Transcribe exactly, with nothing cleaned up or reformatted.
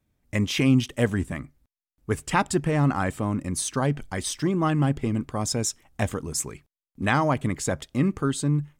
and changed everything. With Tap to Pay on iPhone and Stripe, I streamlined my payment process effortlessly. Now I can accept in-person,